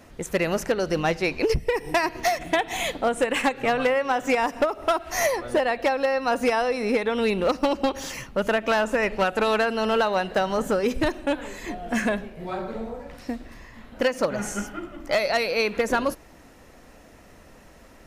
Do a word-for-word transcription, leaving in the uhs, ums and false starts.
Esperemos que los demás lleguen. ¿O será que hablé demasiado? ¿Será que hablé demasiado y dijeron, uy, no, otra clase de cuatro horas no nos la aguantamos hoy? ¿Cuatro horas? Tres horas. Eh, eh, empezamos.